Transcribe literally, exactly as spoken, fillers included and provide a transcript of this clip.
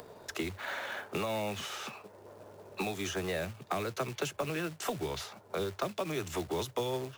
No, mówi, że nie, ale tam też panuje dwugłos. Tam panuje dwugłos, bo